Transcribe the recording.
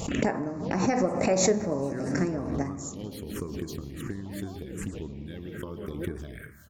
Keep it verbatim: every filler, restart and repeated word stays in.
I have a passion for the kind of dance. Also focus on experiences that people never thought they could have.